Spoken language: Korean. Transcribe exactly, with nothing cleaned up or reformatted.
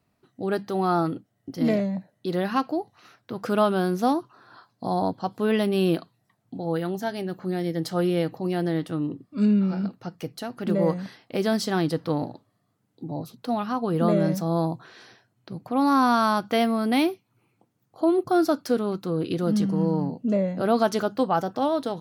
오랫동안 이제 네. 일을 하고 또 그러면서 어, 밥보일랜이 뭐 영상이든 공연이든 저희의 공연을 좀 음. 바, 봤겠죠. 그리고 네. 에이전시랑 이제 또 뭐 소통을 하고 이러면서 네. 또 코로나 때문에 홈 콘서트로도 이루어지고 음. 네. 여러 가지가 또 맞아 떨어져